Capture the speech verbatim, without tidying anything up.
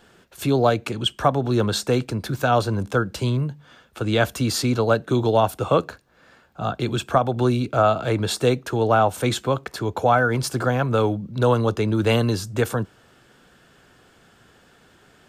feel like it was probably a mistake in two thousand thirteen for the F T C to let Google off the hook. Uh, it was probably uh, a mistake to allow Facebook to acquire Instagram, though knowing what they knew then is different.